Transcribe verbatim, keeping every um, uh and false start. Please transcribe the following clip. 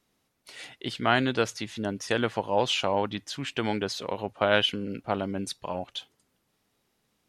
Ich meine, dass die Finanzielle Vorausschau die Zustimmung des Europäischen Parlaments braucht.